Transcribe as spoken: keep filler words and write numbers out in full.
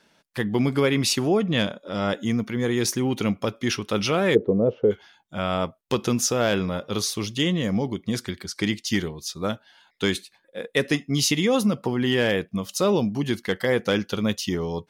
как бы мы говорим сегодня, и, например, если утром подпишут Agile, то наши потенциально рассуждения могут несколько скорректироваться, да. То есть это несерьезно повлияет, но в целом будет какая-то альтернатива. Вот